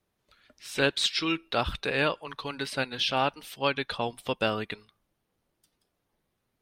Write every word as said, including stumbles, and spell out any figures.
Selbst schuld, dachte er und konnte seine Schadenfreude kaum verbergen.